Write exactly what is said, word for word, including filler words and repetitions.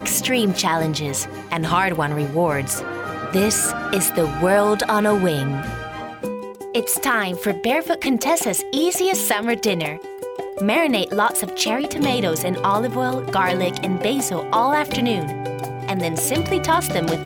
extreme challenges, and hard-won rewards. This is the world on a wing. It's time for Barefoot Contessa's easiest summer dinner. Marinate lots of cherry tomatoes in olive oil, garlic, and basil all afternoon, and then simply toss them with